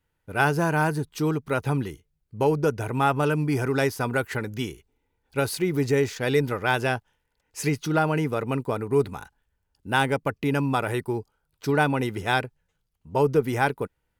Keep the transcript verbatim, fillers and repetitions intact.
राजाराज चोल प्रथमले बौद्ध धर्मावलम्बीहरूलाई संरक्षण दिए र श्रीविजय शैलेन्द्र राजा श्री चुलामणीवर्मनको अनुरोधमा नागपट्टिनममा रहेको चूडामणि विहार बौद्ध विहारको